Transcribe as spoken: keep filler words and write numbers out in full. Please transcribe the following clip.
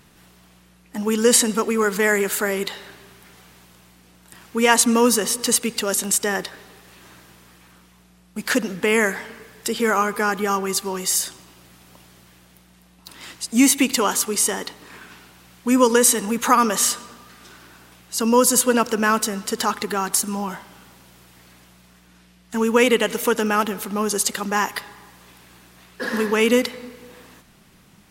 And we listened, but we were very afraid. We asked Moses to speak to us instead. We couldn't bear to hear our God Yahweh's voice. You speak to us, we said. We will listen, we promise. So Moses went up the mountain to talk to God some more. And we waited at the foot of the mountain for Moses to come back. And we waited,